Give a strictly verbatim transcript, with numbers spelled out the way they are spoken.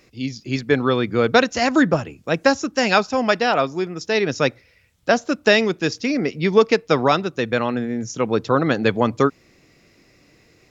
he's he's been really good. But it's everybody. Like, that's the thing. I was telling my dad, I was leaving the stadium. It's like, that's the thing with this team. You look at the run that they've been on in the N C double A tournament, and they've won thirteen.